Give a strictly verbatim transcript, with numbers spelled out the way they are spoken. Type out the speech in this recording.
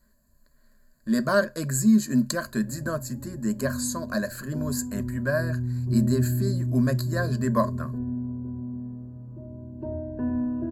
Les bars exigent une carte d'identité des garçons à la frimousse impubère et des filles au maquillage débordant.